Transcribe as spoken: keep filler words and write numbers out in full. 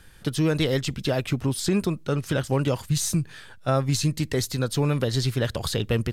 dazugehören, die L G B T I Q plus sind und dann vielleicht wollen die auch wissen, äh, wie sind die Destinationen, weil sie sich vielleicht auch selber in